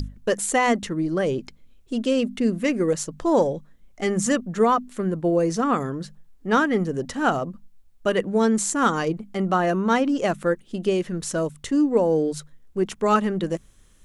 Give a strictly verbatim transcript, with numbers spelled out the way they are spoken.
but sad to relate, he gave too vigorous a pull, and Zip dropped from the boy's arms, not into the tub, but at one side, and by a mighty effort he gave himself two rolls, which brought him to the